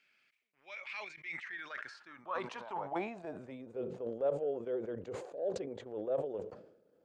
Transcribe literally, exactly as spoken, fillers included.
What, how is he being treated like a student? Well, it's just the way that the, the, the level, they're, they're defaulting to a level of